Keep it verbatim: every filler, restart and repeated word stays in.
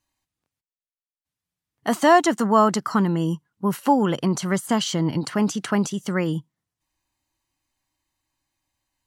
A third of the world economy will fall into recession in twenty twenty-three.